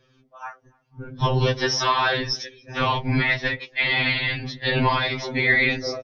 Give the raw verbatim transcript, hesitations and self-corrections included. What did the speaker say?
Politicized, dogmatic, and, in my experience,